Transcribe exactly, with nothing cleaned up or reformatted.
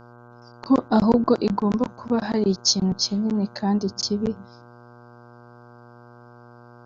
ko ahubwo igomba kuba hari ikintu kinini kandi kibi